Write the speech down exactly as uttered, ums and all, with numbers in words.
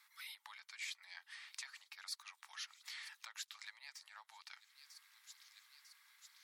и более точные техники расскажу позже. Так что для меня это не работа.